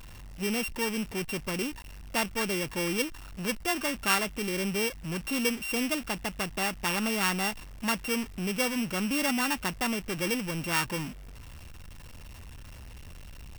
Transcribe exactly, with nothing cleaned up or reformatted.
யுனெஸ்கோவின் கூற்றுப்படி தற்போதைய கோயில் குப்தர்கள் காலத்திலிருந்து முற்றிலும் செங்கல் கட்டப்பட்ட பழமையான மற்றும் மிகவும் கம்பீரமான கட்டமைப்புகளில் ஒன்றாகும்.